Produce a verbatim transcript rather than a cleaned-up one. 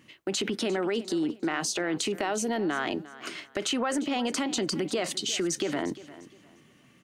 when she became a Reiki master in two thousand nine, but she wasn't paying attention to the gift she was given.